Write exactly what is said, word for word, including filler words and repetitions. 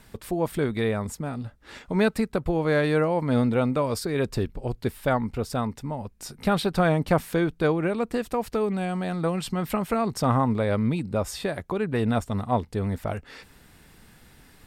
Två flugor i en smäll. Om jag tittar på vad jag gör av med under en dag så är det typ åttiofem procent mat. Kanske tar jag en kaffe ute och relativt ofta unnar jag mig en lunch, men framförallt så handlar jag middagskäk och det blir nästan alltid ungefär